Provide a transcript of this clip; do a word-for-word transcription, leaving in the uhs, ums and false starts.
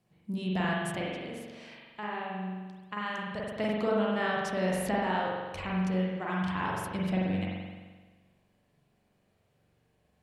new band stages. Um, and but they've gone on now to sell out Camden Roundhouse in February